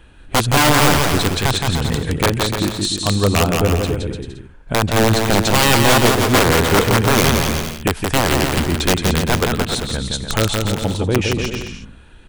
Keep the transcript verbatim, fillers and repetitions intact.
His whole life was a testimony against its unreliability, and his entire model of heroes were invalid if theory can be taken as evidence against personal observation.